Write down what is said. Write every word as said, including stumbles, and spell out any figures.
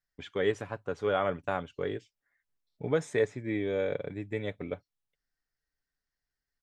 مش كويسة، حتى سوق العمل بتاعها مش كويس. وبس يا سيدي، آه، دي الدنيا كلها.